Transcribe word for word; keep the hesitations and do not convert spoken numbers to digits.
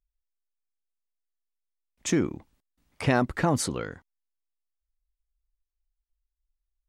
two. Camp counselor.